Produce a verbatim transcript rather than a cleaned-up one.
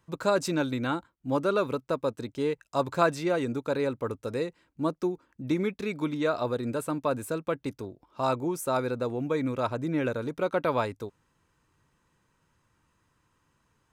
ಅಬ್ಖಾಝಿನಲ್ಲಿನ ಮೊದಲ ವೃತ್ತಪತ್ರಿಕೆ ಅಬ್ಖಾಜಿಯಾ ಎಂದು ಕರೆಯಲ್ಪಡುತ್ತದೆ ಮತ್ತು ಡಿಮಿಟ್ರಿ ಗುಲಿಯಾ ಅವರಿಂದ ಸಂಪಾದಿಸಲ್ಪಟ್ಟಿತು ಹಾಗೂ ಸಾವಿರದ ಒಂಬೈನೂರ ಹದಿನೇಳರಲ್ಲಿ ಪ್ರಕಟವಾಯಿತು.